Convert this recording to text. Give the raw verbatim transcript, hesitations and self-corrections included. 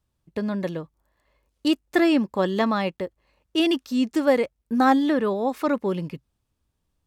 കിട്ടുന്നുണ്ടല്ലോ. ഇത്രയും കൊല്ലമായിട്ട് എനിക്ക് ഇതുവരെ നല്ലൊരു ഓഫറ് പോലും കി